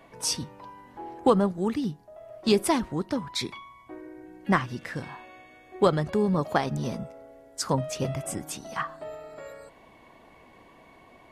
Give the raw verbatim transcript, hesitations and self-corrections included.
气，我们无力，也再无斗志。那一刻，我们多么怀念从前的自己呀！